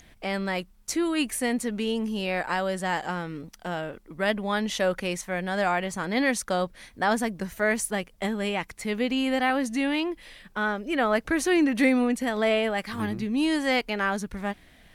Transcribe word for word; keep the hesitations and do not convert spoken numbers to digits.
And like two weeks into being here, I was at um a Red One showcase for another artist on Interscope. That was like the first like L A activity that I was doing. Um, you know, like pursuing the dream, moving to L A. Like I want to mm-hmm. do music, and I was a professional.